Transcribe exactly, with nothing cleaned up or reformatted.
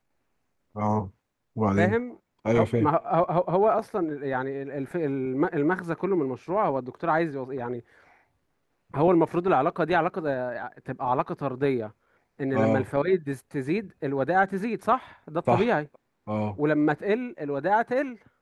اه. وبعدين. فاهم؟ ايوه هو فاهم. ما هو هو هو اصلا يعني الف- الم- المغزى كله من المشروع، هو الدكتور عايز يوص- يعني هو المفروض العلاقه دي علاقه آه، تبقى علاقه طرديه، ان لما اه. الفوائد تز- تزيد الودائع تزيد، صح؟ ده صح. الطبيعي. اه. ولما تقل الودائع تقل.